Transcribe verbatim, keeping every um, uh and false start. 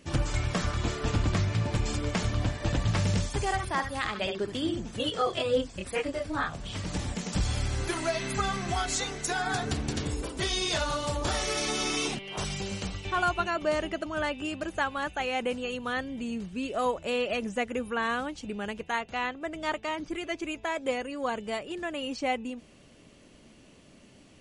Sekarang saatnya Anda ikuti V O A Executive Lounge. Direct from Washington, V O A. Halo, apa kabar? Ketemu lagi bersama saya Dania Iman di V O A Executive Lounge, di mana kita akan mendengarkan cerita-cerita dari warga Indonesia di